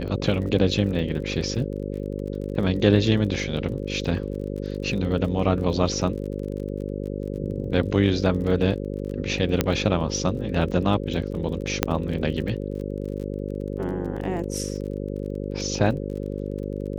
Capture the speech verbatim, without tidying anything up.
atıyorum geleceğimle ilgili bir şeyse hemen geleceğimi düşünürüm. İşte şimdi böyle moral bozarsan ve bu yüzden böyle bir şeyleri başaramazsan ileride ne yapacaksın bunun pişmanlığıyla gibi. Ha, evet. Sen